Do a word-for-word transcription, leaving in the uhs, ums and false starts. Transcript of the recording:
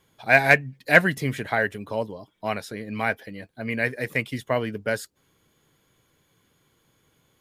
I, I every team should hire Jim Caldwell, honestly, in my opinion. I mean, I, I think he's probably the best